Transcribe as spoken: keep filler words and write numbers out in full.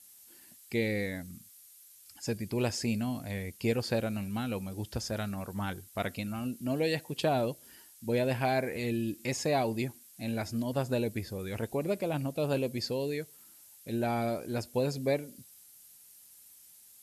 que se titula así, ¿no? Eh, Quiero ser anormal o Me gusta ser anormal. Para quien no, no lo haya escuchado, voy a dejar el, ese audio en las notas del episodio. Recuerda que las notas del episodio la, las puedes ver